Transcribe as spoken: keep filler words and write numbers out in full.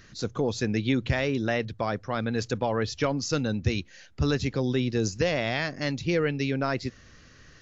Of course, in the U K, led by Prime Minister Boris Johnson and the political leaders there, and here in the United